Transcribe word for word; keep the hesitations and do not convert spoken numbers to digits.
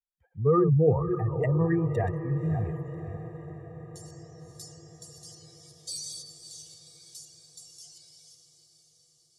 Learn more at emory dot e d u.